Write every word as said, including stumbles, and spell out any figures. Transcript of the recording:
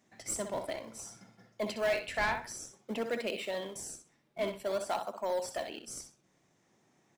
to simple things, and to write tracts, interpretations, and philosophical studies.